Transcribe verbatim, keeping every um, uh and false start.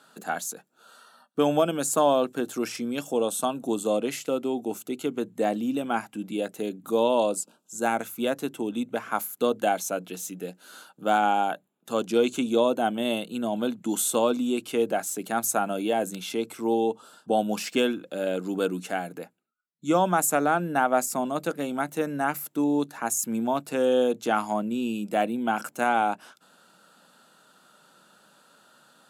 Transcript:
ترسه. به عنوان مثال پتروشیمی خراسان گزارش داد و گفته که به دلیل محدودیت گاز ظرفیت تولید به هفتاد درصد رسیده و تا جایی که یادمه این عامل دو سالیه که دست کم صنایع از این شکل رو با مشکل روبرو کرده. یا مثلا نوسانات قیمت نفت و تصمیمات جهانی در این مقطع